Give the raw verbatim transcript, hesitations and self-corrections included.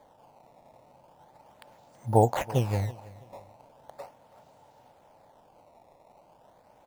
Бокс тв.